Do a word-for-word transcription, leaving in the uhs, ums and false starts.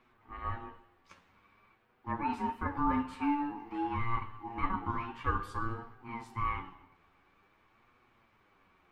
The reason for going to the uh, Metal Blade Chopsum is that